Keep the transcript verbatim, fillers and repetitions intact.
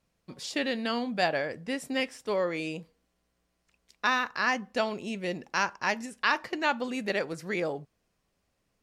Should have known better. This next story, I I don't even I I just I could not believe that it was real.